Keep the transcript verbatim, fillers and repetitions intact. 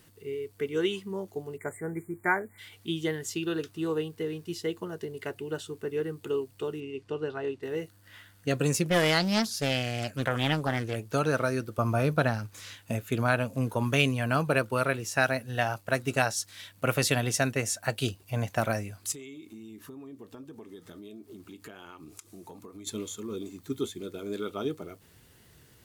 eh, periodismo, comunicación digital, y ya en el ciclo lectivo veinte veintiséis con la Tecnicatura Superior en productor y director de radio y T V. Y a principio de año se reunieron con el director de Radio Tupambaé para eh, firmar un convenio, ¿no? Para poder realizar las prácticas profesionalizantes aquí, en esta radio. Sí, y fue muy importante porque también implica un compromiso no solo del instituto, sino también de la radio para